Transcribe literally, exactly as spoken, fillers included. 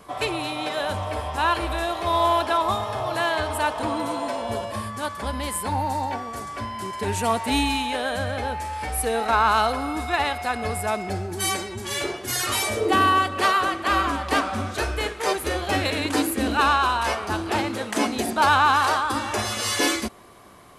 qui arriveront dans leurs atours. Notre maison, toute gentille, sera ouverte à nos amours. Ta, ta, ta, ta, je t'épouserai, tu seras la reine de mon Isbar.